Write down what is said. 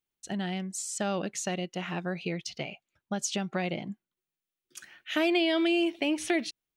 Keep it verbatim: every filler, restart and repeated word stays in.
and I am so excited to have her here today. Let's jump right in. Hi, Naomi. Thanks for